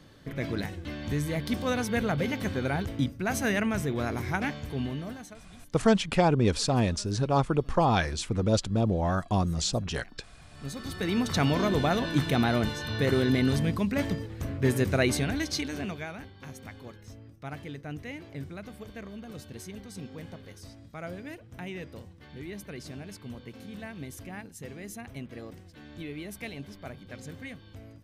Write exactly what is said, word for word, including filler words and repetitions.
Espectacular. Desde aquí podrás ver la bella catedral y plaza de armas de Guadalajara como no las has visto. The French Academy of Sciences had offered a prize for the best memoir on the subject. Nosotros pedimos chamorro adobado y camarones, pero el menú es muy completo. Desde tradicionales chiles de nogada hasta cortes. Para que le tanteen, el plato fuerte ronda los trescientos cincuenta pesos. Para beber hay de todo. Bebidas tradicionales como tequila, mezcal, cerveza, entre otros. Y bebidas calientes para quitarse el frío.